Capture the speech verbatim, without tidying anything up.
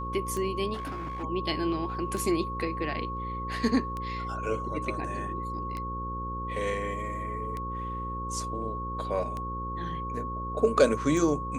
でついでに観光みたいなのを半年にいっかいぐらいなるほどって感じなんね。ですよね。へえ、そうか。はい。で、今回の冬